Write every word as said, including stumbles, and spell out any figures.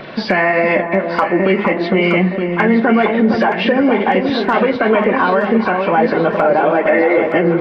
say it probably takes me, I mean, from like conception, like I probably spend like an hour conceptualizing the photo. Like I am